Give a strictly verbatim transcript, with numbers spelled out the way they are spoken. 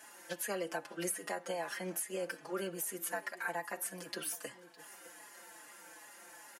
Sozial eta publizitate agentziek gure bizitzak arakatzen dituzte.